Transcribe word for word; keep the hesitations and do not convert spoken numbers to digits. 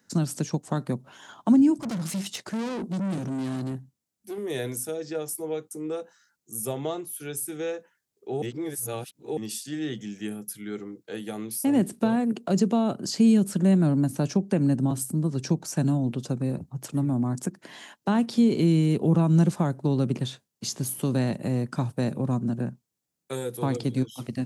arasında çok fark yok. Ama niye o kadar hafif çıkıyor bilmiyorum yani. Değil mi? Yani sadece aslına baktığında zaman süresi ve o o genişliğiyle ilgili diye hatırlıyorum. E, yanlışsam Evet burada. ben acaba şeyi hatırlayamıyorum mesela çok demledim aslında da çok sene oldu tabii hatırlamıyorum artık. Belki e, oranları farklı olabilir. İşte su ve e, kahve oranları Evet fark ediyor olabilir. olabilir.